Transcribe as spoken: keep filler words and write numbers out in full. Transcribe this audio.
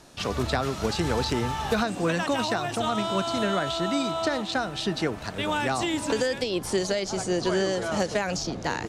首度加入国庆游行，要和国人共享中华民国技能软实力，站上世界舞台的荣耀。这是第一次，所以其实就是很非常期待。